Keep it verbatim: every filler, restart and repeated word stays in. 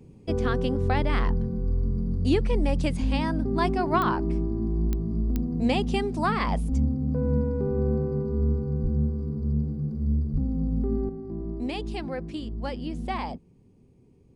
The Talking Fred app. You can make his hand like a rock. Make him blast. Make him repeat what you said.